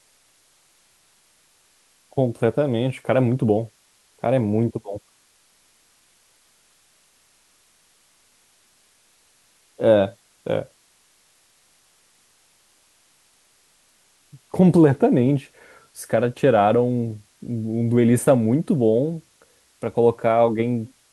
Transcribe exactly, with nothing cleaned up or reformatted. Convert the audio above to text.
Completamente. O cara é muito bom. O cara é muito bom. É, é. Completamente. Os caras tiraram um, um duelista muito bom pra colocar alguém.